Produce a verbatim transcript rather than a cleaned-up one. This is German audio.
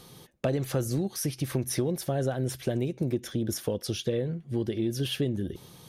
Bei dem Versuch, sich die Funktionsweise eines Planetengetriebes vorzustellen, wurde Ilse schwindelig.